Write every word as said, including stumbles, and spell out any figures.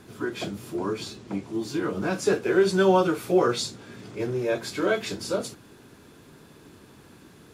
friction force equals zero. And that's it. There is no other force in the x direction. So that's